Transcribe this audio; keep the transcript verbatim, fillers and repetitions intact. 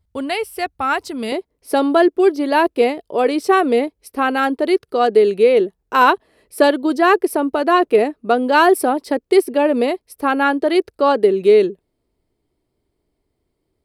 उन्नैस सए पाँच मे सम्बलपुर जिलाकेँ ओडिशामे स्थानान्तरित कऽ देल गेल आ सरगुजाक सम्पदाकेँ बंगालसँ छत्तीसगढ़मे स्थानान्तरित कऽ देल गेल।